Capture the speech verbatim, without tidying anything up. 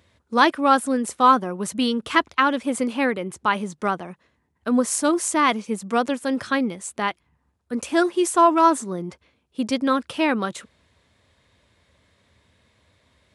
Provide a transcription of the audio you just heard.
Like Rosalind's father was being kept out of his inheritance by his brother, and was so sad at his brother's unkindness that, until he saw Rosalind, he did not care much.